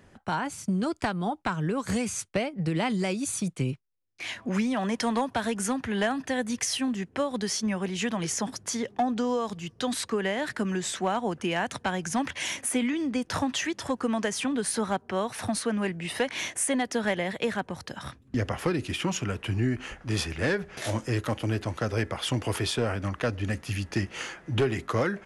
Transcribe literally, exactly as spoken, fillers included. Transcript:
passe notamment par le respect de la laïcité. Oui, en étendant par exemple l'interdiction du port de signes religieux dans les sorties en dehors du temps scolaire, comme le soir au théâtre par exemple. C'est l'une des trente-huit recommandations de ce rapport. François-Noël Buffet, sénateur L R et rapporteur. Il y a parfois des questions sur la tenue des élèves. Et quand on est encadré par son professeur et dans le cadre d'une activité de l'école,